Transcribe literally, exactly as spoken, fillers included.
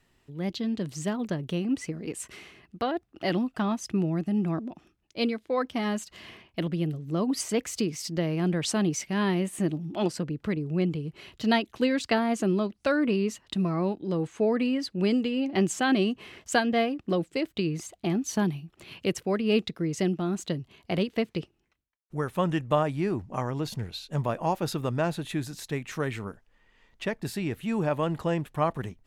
Legend of Zelda game series, but it'll cost more than normal. In your forecast, it'll be in the low sixties today under sunny skies. It'll also be pretty windy. Tonight, clear skies and low thirties. Tomorrow, low forties, windy and sunny. Sunday, low fifties and sunny. It's forty-eight degrees in Boston at eight fifty. We're funded by you, our listeners, and by Office of the Massachusetts State Treasurer. Check to see if you have unclaimed property.